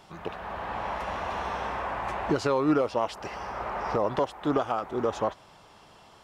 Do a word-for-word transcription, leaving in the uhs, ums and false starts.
Ja se on ylös asti. Se on tosta ylhäältä ylös asti.